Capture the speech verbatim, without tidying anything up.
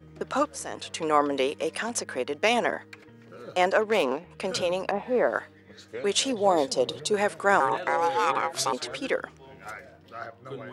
The Pope sent to Normandy a consecrated banner and a ring containing a hair, which he warranted to have grown on the head of Saint Peter.